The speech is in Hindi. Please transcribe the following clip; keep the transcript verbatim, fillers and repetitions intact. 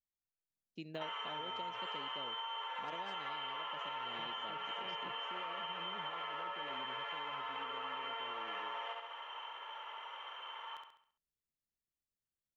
जिंदा का हो चाहे उसका चलता हो, मरवाना है यहाँ पे पसंद नहीं है एक बात की तो सबसे उसकी। सबसे ज़्यादा फनी बात पता है क्या लगी थी? सबसे ज़्यादा हँसी की बात मेरे को क्या लगी थी?